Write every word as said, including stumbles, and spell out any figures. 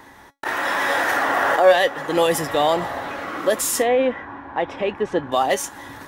Alright, the noise is gone. Let's say I take this advice